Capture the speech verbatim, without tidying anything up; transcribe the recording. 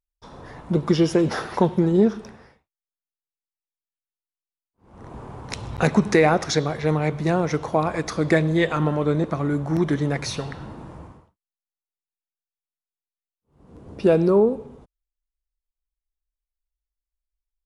donc que j'essaye de contenir. Un coup de théâtre, j'aimerais bien, je crois, être gagné à un moment donné par le goût de l'inaction. Piano.